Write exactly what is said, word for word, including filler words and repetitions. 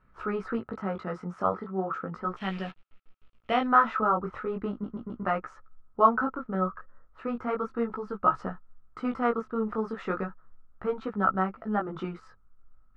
three sweet potatoes in salted water until tender. Then mash well with three beaten eggs, one cup of milk, three tablespoonfuls of butter, two tablespoonfuls of sugar, a pinch of nutmeg and lemon juice.